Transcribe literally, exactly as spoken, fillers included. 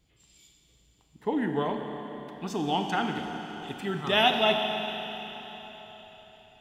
I told you, bro. That's a long time ago. If your dad, like...